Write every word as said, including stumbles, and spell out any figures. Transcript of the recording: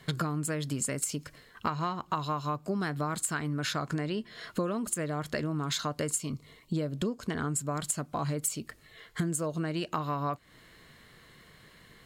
Գանձեր դիզեցիք, ահա աղաղակում է վարձային մշակների, որոնք ձեր արտերում աշխատեցին, եւ դուք նրանց վարձը պահեցիք։ Հնձողների աղաղակ